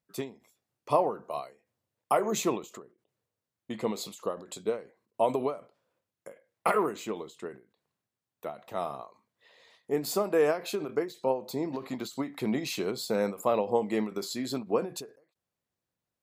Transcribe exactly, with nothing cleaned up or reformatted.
thirteenth, powered by Irish Illustrated. Become a subscriber today on the web at irish illustrated dot com. In Sunday action, the baseball team looking to sweep Canisius, and the final home game of the season went into